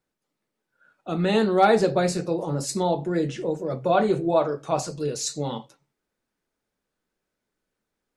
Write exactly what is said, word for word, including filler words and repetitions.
A man rides a bicycle on a small bridge over a body of water, possibly a swamp.